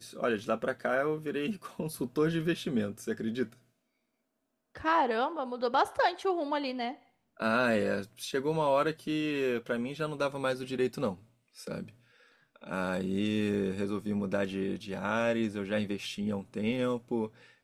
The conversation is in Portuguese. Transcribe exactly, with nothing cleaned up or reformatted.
Olha, de lá pra cá eu virei consultor de investimentos, você acredita? Caramba, mudou bastante o rumo ali, né? Ah, é. Chegou uma hora que pra mim já não dava mais o direito, não, sabe? Aí resolvi mudar de, de ares, eu já investi há um tempo,